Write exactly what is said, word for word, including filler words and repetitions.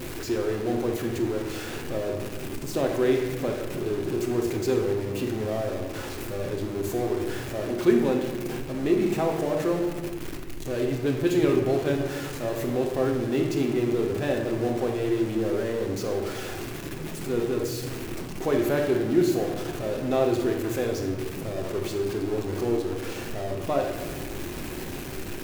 C R A one point three two whip. Uh, it's not great, but it's worth considering and keeping an eye on uh, as we move forward. Uh, in Cleveland, uh, maybe Cal Quantrill. Uh, he's been pitching out of the bullpen uh, for the most part in eighteen games out of the pen at one point eight eight E R A, and so that, that's quite effective and useful. Uh, not as great for fantasy uh, purposes because he wasn't a closer, uh, but